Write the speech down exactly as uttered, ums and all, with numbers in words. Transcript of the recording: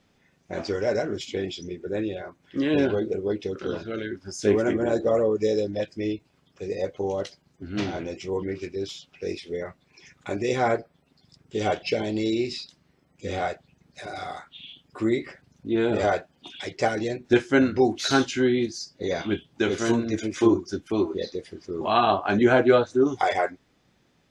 And so that, that was strange to me. But anyhow, yeah, it worked, it worked out for them. So when I, when I got over there, they met me to the airport, mm-hmm. and they drove me to this place where, and they had, they had Chinese, they had uh, Greek, yeah, they had Italian, different boots. countries, yeah, with different with food, different foods food. and foods. Yeah, different food. Wow, and you had yours too? I had